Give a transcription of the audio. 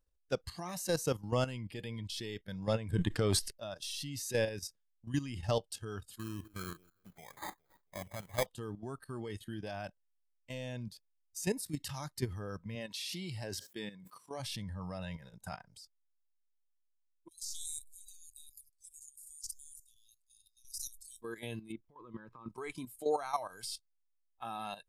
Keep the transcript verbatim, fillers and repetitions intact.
the process of running, getting in shape, and running Hood to Coast, uh, she says, really helped her through her and helped her work her way through that. And since we talked to her, man, she has been crushing her running at times. We're in the Portland Marathon, breaking four hours. Uh,